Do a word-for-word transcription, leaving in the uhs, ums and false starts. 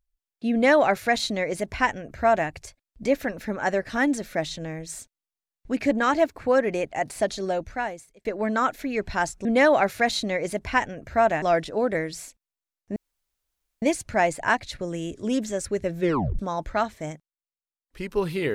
You know our freshener is a patent product, different from other kinds of fresheners. We could not have quoted it at such a low price if it were not for your past. You know our freshener is a patent product, large orders. This price actually leaves us with a very small profit. People here